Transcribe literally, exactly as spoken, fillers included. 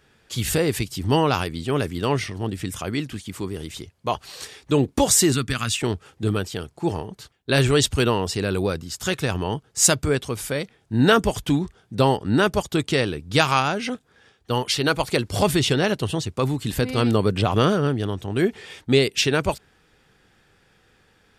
qui fait effectivement la révision, la vidange, le changement du filtre à huile, tout ce qu'il faut vérifier. Bon, donc pour ces opérations de maintien courantes, la jurisprudence et la loi disent très clairement, ça peut être fait n'importe où, dans n'importe quel garage, dans, chez n'importe quel professionnel. Attention, c'est pas vous qui le faites oui. quand même dans votre jardin, hein, bien entendu, mais chez n'importe